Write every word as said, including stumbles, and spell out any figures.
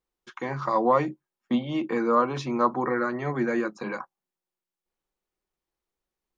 daitezke Hawaii, Fiji edo are Singapurreraino bidaiatzera.